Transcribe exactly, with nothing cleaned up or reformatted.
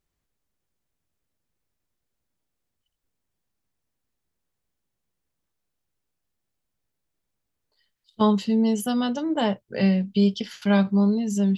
Son filmi izlemedim de e, bir iki fragmanını izlemiştim.